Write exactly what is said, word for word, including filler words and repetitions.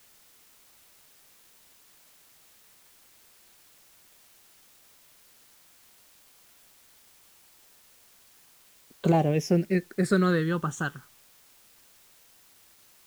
Claro, eso, e- eso no debió pasar.